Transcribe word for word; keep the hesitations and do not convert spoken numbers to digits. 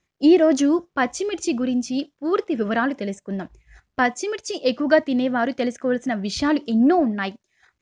ఈరోజు పచ్చిమిర్చి గురించి పూర్తి వివరాలు తెలుసుకుందాం. పచ్చిమిర్చి ఎక్కువగా తినేవారు తెలుసుకోవాల్సిన విషయాలు ఎన్నో ఉన్నాయి.